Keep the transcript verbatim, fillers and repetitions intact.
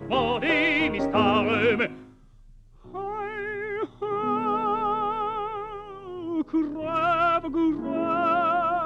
vor dem ist arm. Hey, hey, grave, grave.